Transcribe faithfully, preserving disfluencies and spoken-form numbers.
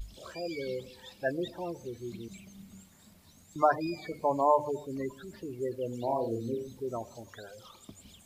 après le, la naissance de Jésus, Marie, cependant, retenait tous ces événements et les méditait dans son cœur.